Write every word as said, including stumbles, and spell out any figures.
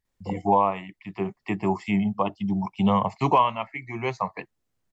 d'Ivoire et peut-être peut-être aussi une partie du Burkina, en tout cas en Afrique de l'Ouest, en fait.